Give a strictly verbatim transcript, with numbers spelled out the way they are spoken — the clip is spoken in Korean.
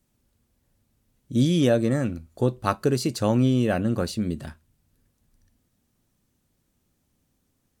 이 이야기는 곧 밥그릇이 정의라는 것입니다.